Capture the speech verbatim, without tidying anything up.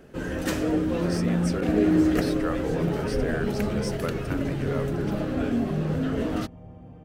You see it certainly just struggle up those stairs, and by the time they get up, there's